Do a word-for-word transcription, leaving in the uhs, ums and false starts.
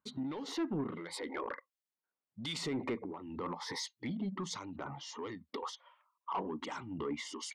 No se burle, señor. Dicen que cuando los espíritus andan sueltos, aullando y suspirando,